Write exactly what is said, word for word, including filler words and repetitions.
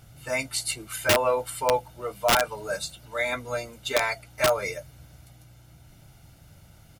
thanks to fellow folk revivalist Rambling Jack Elliott.